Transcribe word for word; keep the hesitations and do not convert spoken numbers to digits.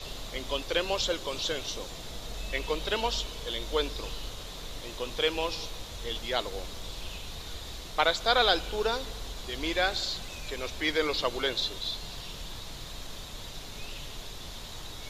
encontremos el consenso, encontremos el encuentro, encontremos el diálogo, para estar a la altura de miras que nos piden los abulenses.